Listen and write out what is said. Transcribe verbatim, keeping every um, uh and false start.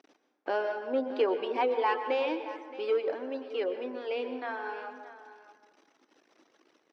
ờ, mình kiểu bị hay bị lạc đấy. Ví dụ như mình kiểu mình lên uh,